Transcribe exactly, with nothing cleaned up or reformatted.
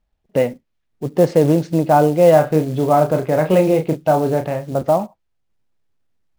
उतने सेविंग्स निकाल के या फिर जुगाड़ करके रख लेंगे। कितना बजट है बताओ?